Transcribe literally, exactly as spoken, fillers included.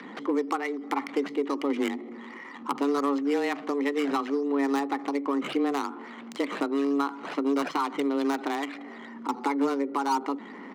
vypadají prakticky totožně. A ten rozdíl je v tom, že když zazoomujeme, tak tady končíme na těch sedmdesáti milimetrech a takhle vypadá ta